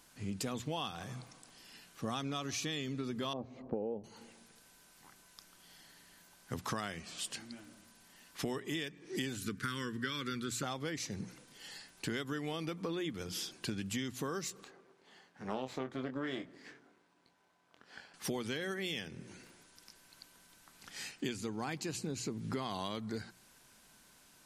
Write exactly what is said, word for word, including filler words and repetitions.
He tells why. For I'm not ashamed of the gospel of Christ. Amen. For it is the power of God unto salvation to everyone that believeth, to the Jew first, and also to the Greek. For therein is the righteousness of God